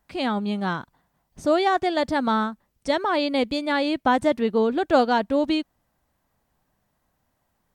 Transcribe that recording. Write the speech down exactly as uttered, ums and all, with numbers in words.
ခင်အောင်မြင့်ကအစိုးရသစ်လက်ထက်မှာကျန်းမာရေးနဲ့ပညာရေးဘတ်ဂျက်တွေကိုလွှတ်တော်ကတိုးပြီး